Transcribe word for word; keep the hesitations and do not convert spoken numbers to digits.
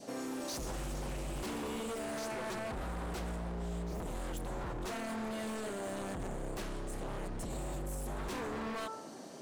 Между камнями сходить с ума.